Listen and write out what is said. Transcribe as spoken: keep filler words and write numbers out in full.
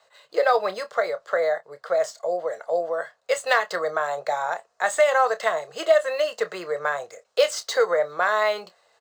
You know, when you pray a prayer request over and over, it's not to remind God. I say it all the time. He doesn't need to be reminded. It's to remind